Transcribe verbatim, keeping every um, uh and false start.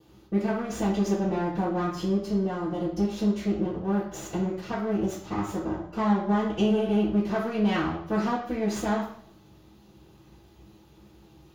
Recovery Centers of America wants you to know that addiction treatment works and recovery is possible. Call one eight eight eight recovery now for help for yourself